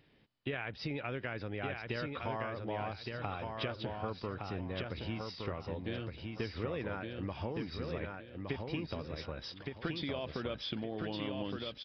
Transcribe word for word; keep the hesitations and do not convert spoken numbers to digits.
Yeah, I've seen other guys on the odds. Yeah, Derek Carr lost. Derek uh, Carr Justin lost. Herbert's in there, uh, but he's Herbert's struggled. There, but he's There's really not. Mahomes is like fifteenth on this list. Pritchie offered up some more one-on-ones.